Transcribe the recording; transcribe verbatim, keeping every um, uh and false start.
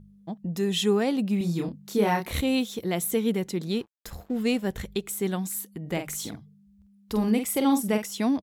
de Joël Guyon, qui a créé la série d'ateliers « Trouvez votre excellence d'action ». Ton excellence d'action